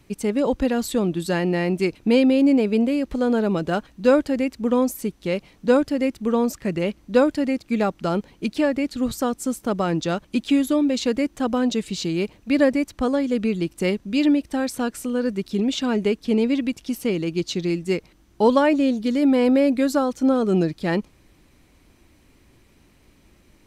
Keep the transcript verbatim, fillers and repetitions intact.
ve operasyon düzenlendi. M M'nin evinde yapılan aramada dört adet bronz sikke, dört adet bronz kadeh, dört adet gülabdan, iki adet ruhsatsız tabanca, iki yüz on beş adet tabanca fişeği, bir adet pala ile birlikte bir miktar saksılara dikilmiş halde kenevir bitkisi ele geçirildi. Olayla ilgili M M gözaltına alınırken